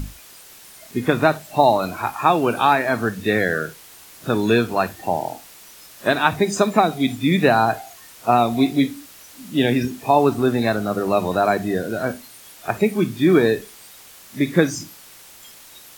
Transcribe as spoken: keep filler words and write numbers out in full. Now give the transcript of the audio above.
Because that's Paul, and how would I ever dare to live like Paul? And I think sometimes we do that. Uh, we, we, you know, he's, Paul was living at another level, that idea. I, I think we do it because